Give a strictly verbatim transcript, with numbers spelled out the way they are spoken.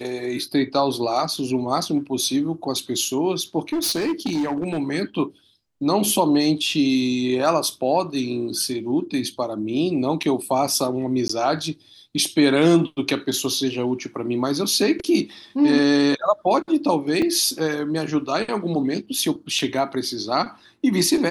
é, estreitar os laços o máximo possível com as pessoas, porque eu sei que em algum momento não somente elas podem ser úteis para mim, não que eu faça uma amizade esperando que a pessoa seja útil para mim, mas eu sei que hum. é, ela pode talvez é, me ajudar em algum momento se eu chegar a precisar, e vice-versa.